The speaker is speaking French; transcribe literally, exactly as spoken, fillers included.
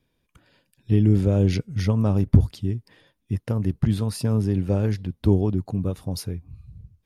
L'élevage Jean-Marie Pourquier est un des plus anciens élevages de taureaux de combat français.